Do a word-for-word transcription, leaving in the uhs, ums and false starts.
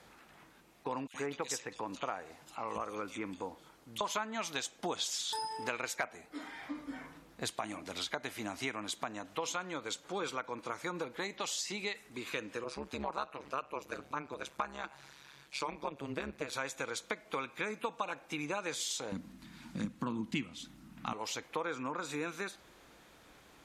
con un crédito que se contrae a lo largo del tiempo. Dos años después del rescate español, del rescate financiero en España, dos años después, la contracción del crédito sigue vigente. Los últimos datos, datos del Banco de España, son contundentes a este respecto. El crédito para actividades eh, eh, productivas a los sectores no residentes